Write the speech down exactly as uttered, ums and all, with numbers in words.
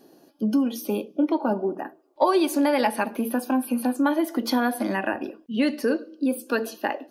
dulce, un poco aguda. Hoy es una de las artistas francesas más escuchadas en la radio, YouTube y Spotify.